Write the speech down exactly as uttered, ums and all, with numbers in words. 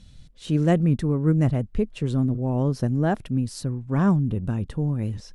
She led me to a room that had pictures on the walls and left me surrounded by toys.